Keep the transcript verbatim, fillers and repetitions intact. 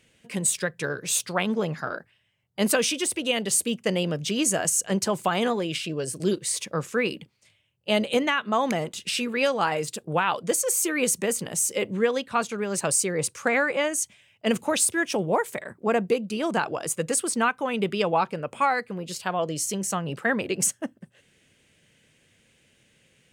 constrictor strangling her. And so she just began to speak the name of Jesus until finally she was loosed or freed. And in that moment, she realized, wow, this is serious business. It really caused her to realize how serious prayer is. And of course, spiritual warfare. What a big deal that was, that this was not going to be a walk in the park and we just have all these sing-songy prayer meetings.